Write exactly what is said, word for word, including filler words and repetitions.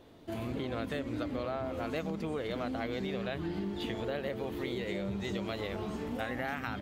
五片或者五十個啦，嗱 level two 嚟噶嘛，但係佢呢度咧全部都係 level three 嚟嘅，唔知做乜嘢。嗱你睇下下。